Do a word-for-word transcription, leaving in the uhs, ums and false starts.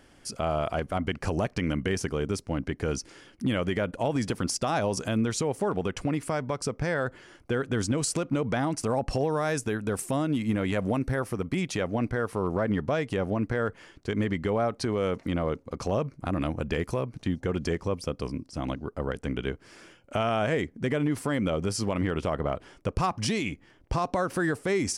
Uh, I've, I've been collecting them basically at this point because, you know, they got all these different styles and they're so affordable. They're twenty-five bucks a pair. There, there's no slip, no bounce. They're all polarized. They're they're fun. You, you know, you have one pair for the beach. You have one pair for riding your bike. You have one pair to maybe go out to a, you know, a, a club. I don't know, a day club. Do you go to day clubs? That doesn't sound like a right thing to do. Uh, hey, they got a new frame though. This is what I'm here to talk about. The Pop G. Pop art for your face.